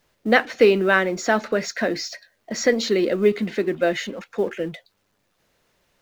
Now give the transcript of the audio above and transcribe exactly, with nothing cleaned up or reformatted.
Napthine ran in South West Coast, essentially a reconfigured version of Portland.